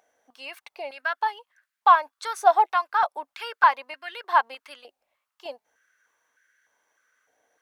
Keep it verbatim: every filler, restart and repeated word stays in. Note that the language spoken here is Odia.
ଗିଫ୍ଟ କିଣିବା ପାଇଁ ପାଞ୍ଚଶହ ଟଙ୍କା ଉଠେଇ ପାରିବି ବୋଲି ଭାବିଥିଲି, କିନ୍ତୁ